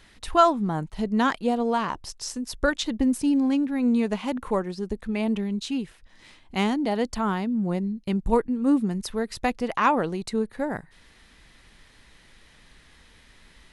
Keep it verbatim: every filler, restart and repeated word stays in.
Twelve-month had not yet elapsed since Birch had been seen lingering near the headquarters of the commander-in-chief, and at a time when important movements were expected hourly to occur.